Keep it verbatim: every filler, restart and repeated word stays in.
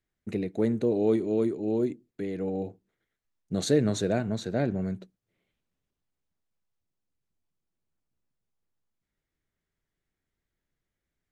que le cuento hoy, hoy, hoy, pero no sé, no se da, no se da el momento.